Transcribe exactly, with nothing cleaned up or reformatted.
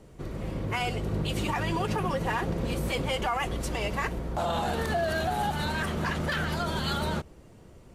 And if you have any more trouble with her, you send her directly to me, okay?